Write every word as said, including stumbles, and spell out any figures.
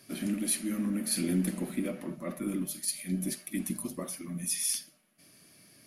Los sueños recibieron una excelente acogida por parte de los exigentes críticos barceloneses.